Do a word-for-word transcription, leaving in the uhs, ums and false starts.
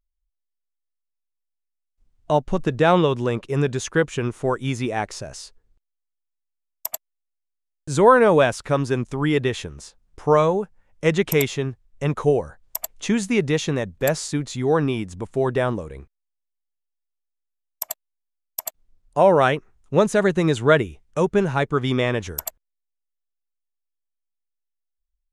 I'll put the download link in the description for easy access. Zorin O S comes in three editions: Pro, Education, and Core. Choose the edition that best suits your needs before downloading. Alright, once everything is ready, open Hyper-V Manager.